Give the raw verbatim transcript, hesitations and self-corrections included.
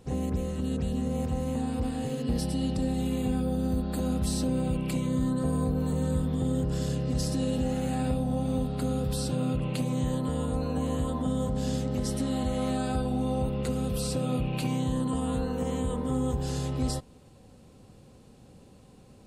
Yesterday I woke up sucking a lemon. Yesterday I woke up sucking a lemon. Yesterday I woke up sucking a lemon.